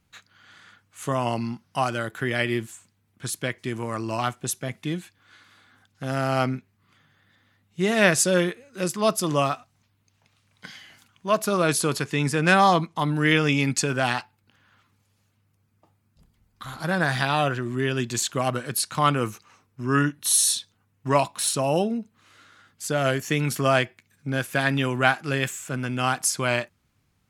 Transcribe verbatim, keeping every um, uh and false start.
from either a creative perspective or a live perspective. Um, yeah, so there's lots of lot, lots of those sorts of things, and then I'm I'm really into that. I don't know how to really describe it. It's kind of roots, rock, soul. So things like Nathaniel Rateliff and the Night Sweat,